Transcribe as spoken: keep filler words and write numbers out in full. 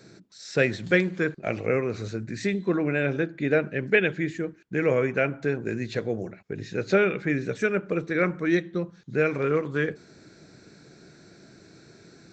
seiscientos veinte, alrededor de sesenta y cinco luminarias L E D que irán en beneficio de los habitantes de dicha comuna. Felicitaciones, felicitaciones por este gran proyecto de alrededor de